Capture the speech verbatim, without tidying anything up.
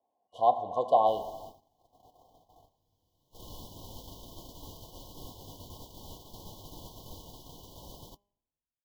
ครับผมเข้าใจ